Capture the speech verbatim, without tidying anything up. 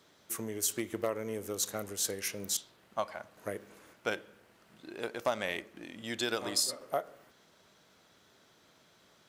for me to speak about any of those conversations. Okay. Right. But if I may, you did at least... Uh, I,